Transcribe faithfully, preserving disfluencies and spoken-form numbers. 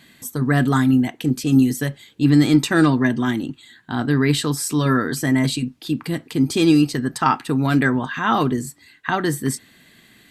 It's the redlining that continues, the, even the internal redlining, uh, the racial slurs. And as you keep c continuing to the top to wonder, well, how does, how does this